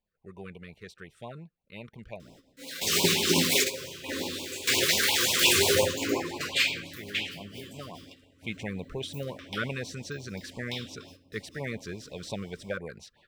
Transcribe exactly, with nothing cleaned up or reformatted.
We're going to make history fun and compelling. Series on Vietnam, featuring the personal reminiscences and experiences, experiences of some of its veterans.